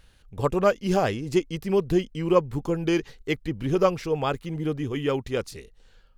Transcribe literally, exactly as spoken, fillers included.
ঘটনা ইহাই যে ইতিমধ্যেই ইউরোপ ভূখণ্ডের একটি বৃহদাংশ মার্কিন বিরোধী হইয়া উঠিয়াছে